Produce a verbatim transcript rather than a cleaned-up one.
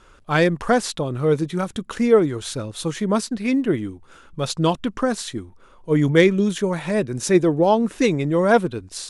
I impressed on her that you have to clear yourself, so she mustn't hinder you, must not depress you, or you may lose your head and say the wrong thing in your evidence.